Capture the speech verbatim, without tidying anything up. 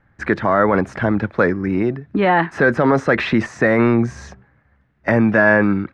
guitar when it's time to play lead. Yeah. So it's almost like she sings and then